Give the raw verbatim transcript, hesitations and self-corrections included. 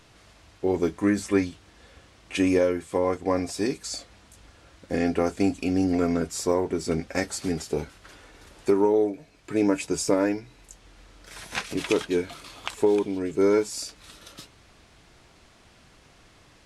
or the Grizzly G O five one six, and I think in England it's sold as an Axminster. They're all pretty much the same. You've got your forward and reverse,